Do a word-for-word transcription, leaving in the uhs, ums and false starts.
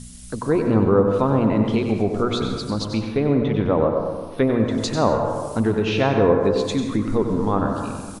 A great number of fine and capable persons must be failing to develop, failing to tell, under the shadow of this too prepotent monarchy.